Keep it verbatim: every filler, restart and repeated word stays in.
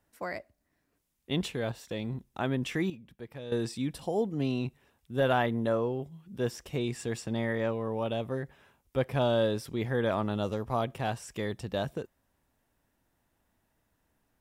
for it. Interesting. I'm intrigued because you told me that I know this case or scenario or whatever because we heard it on another podcast, Scared to Death.